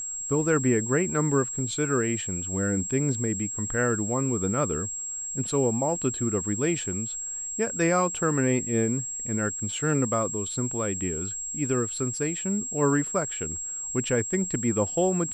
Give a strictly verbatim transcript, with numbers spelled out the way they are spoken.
though there be a great number of considerations wherein things may be compared one with another, and so a multitude of relations, yet they all terminate in, and are concerned about those simple ideas, either of sensation or reflection, which I think to be the whole material